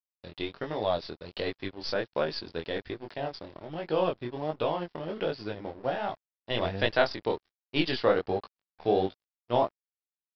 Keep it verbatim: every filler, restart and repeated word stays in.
They decriminalized it. They gave people safe places. They gave people counseling. Oh my God, people aren't dying from overdoses anymore. Wow. Anyway, yeah. Fantastic book. He just wrote a book called Not